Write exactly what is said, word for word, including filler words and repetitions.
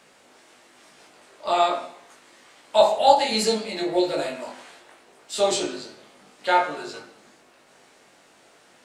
Uh, of all the isms in the world that I know, socialism, capitalism,